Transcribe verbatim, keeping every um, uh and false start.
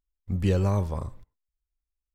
Bielawa.